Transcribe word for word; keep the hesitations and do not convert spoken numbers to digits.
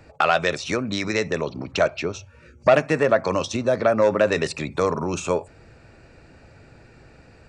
a la versión libre de Los Muchachos, parte de la conocida gran obra del escritor ruso